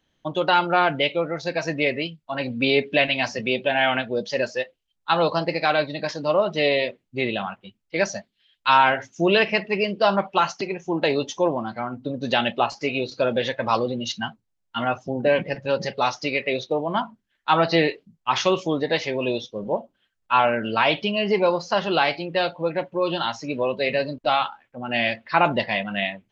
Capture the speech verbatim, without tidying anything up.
অন্তত আমরা ডেকোরেটরস এর কাছে দিয়ে দিই। অনেক বিয়ে প্ল্যানিং আছে, বিয়ে প্ল্যানার অনেক ওয়েবসাইট আছে, আমরা ওখান থেকে কারো একজনের কাছে ধরো যে দিয়ে দিলাম আর কি, ঠিক আছে। আর ফুলের ক্ষেত্রে কিন্তু আমরা প্লাস্টিকের ফুলটা ইউজ করব না, কারণ তুমি তো জানো প্লাস্টিক ইউজ করা বেশ একটা ভালো জিনিস না। আমরা ফুলটার ক্ষেত্রে হচ্ছে প্লাস্টিক এটা ইউজ করব না, আমরা হচ্ছে আসল ফুল যেটা সেগুলো ইউজ করব। আর লাইটিং এর যে ব্যবস্থা, আসলে লাইটিংটা খুব একটা প্রয়োজন আছে কি বলতো, এটা কিন্তু আ- একটা মানে খারাপ দেখায়, মানে